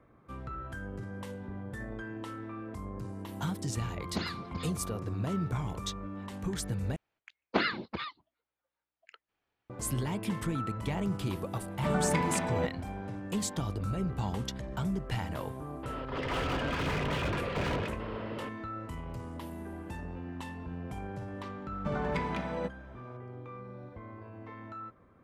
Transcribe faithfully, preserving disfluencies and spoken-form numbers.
After that, install the main part. Push the main. Slightly break the guiding cable of L C D screen. Install the main port on the panel.